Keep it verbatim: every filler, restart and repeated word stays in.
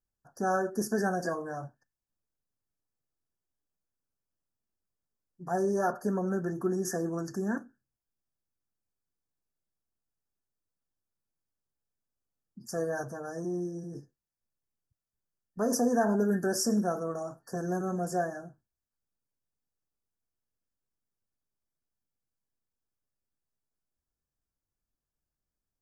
क्या किस पे जाना चाहोगे आप? भाई आपकी मम्मी बिल्कुल ही सही बोलती हैं। सही बात है भाई। भाई सही था, मतलब इंटरेस्टिंग था, थोड़ा खेलने में मजा आया।